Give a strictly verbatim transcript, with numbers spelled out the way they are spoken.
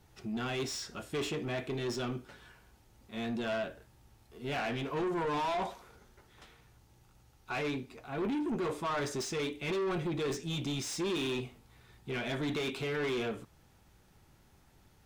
nice, efficient mechanism. And uh, yeah, I mean, overall, I I would even go far as to say anyone who does E D C, you know, everyday carry of